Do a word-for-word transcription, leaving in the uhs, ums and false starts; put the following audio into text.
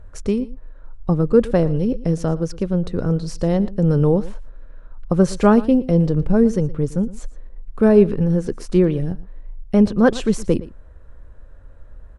of a good family, as I was given to understand in the north, of a striking and imposing presence, grave in his exterior, and much respect